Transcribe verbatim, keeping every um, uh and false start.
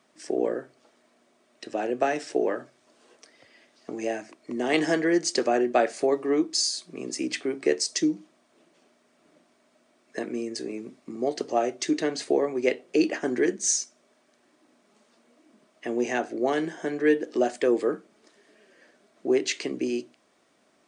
four divided by four. And we have nine hundreds divided by four groups, means each group gets two. That means we multiply two times four and we get eight hundreds. And we have one hundred left over, which can be